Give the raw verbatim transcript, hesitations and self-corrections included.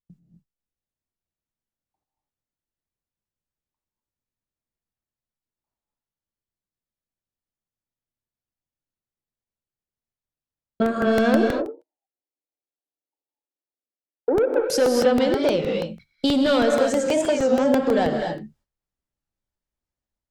Ajá, seguramente. Y no, es que es que es que eso es más natural.